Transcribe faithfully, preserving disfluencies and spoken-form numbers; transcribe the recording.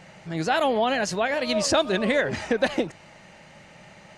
He goes, I don't want it. I said, well, I got to give you something here. Thanks.